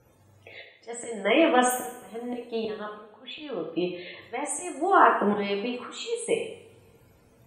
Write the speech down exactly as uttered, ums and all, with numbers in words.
जैसे नए वस्त्र पहनने की यहाँ पर खुशी होती है, वैसे वो आत्माएं भी खुशी से